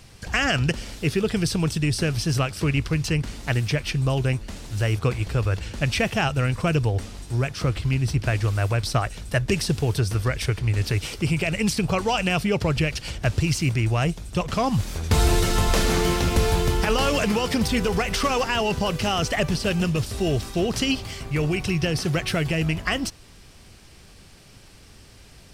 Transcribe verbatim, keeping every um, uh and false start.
And if you're looking for someone to do services like three D printing and injection molding, they've got you covered. And check out their incredible retro community page on their website. They're big supporters of the retro community. You can get an instant quote right now for your project at P C B way dot com. Hello and welcome to the Retro Hour podcast, episode number four forty, your weekly dose of retro gaming and